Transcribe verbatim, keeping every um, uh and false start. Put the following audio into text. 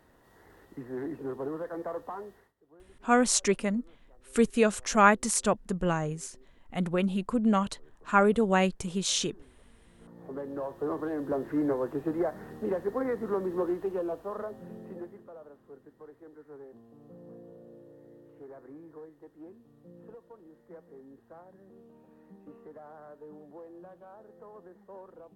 Horror-stricken, Frithiof tried to stop the blaze, and when he could not, hurried away to his ship.